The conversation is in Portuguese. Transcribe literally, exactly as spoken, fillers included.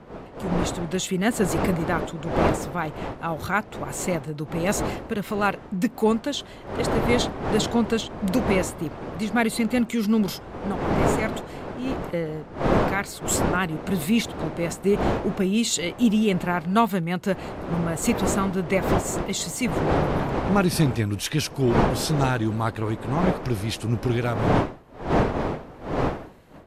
Que o Ministro das Finanças e candidato do P S vai ao Rato, à sede do P S, para falar de contas, desta vez das contas do P S D. Diz Mário Centeno que os números não batem certo e, uh, aplicar-se o cenário previsto pelo P S D, o país uh, iria entrar novamente numa situação de déficit excessivo. Mário Centeno descascou o cenário macroeconómico previsto no programa